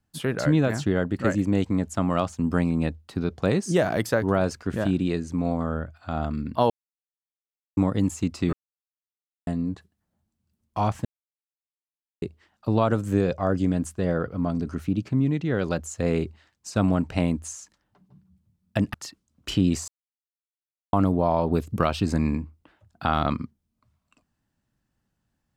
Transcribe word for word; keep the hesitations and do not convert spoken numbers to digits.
street to art. To me, that's yeah. street art because right. he's making it somewhere else and bringing it to the place. Yeah, exactly. Whereas graffiti yeah. is more, um, oh. more in situ. And often, a lot of the arguments there among the graffiti community are, let's say, someone paints an piece on a wall with brushes and um,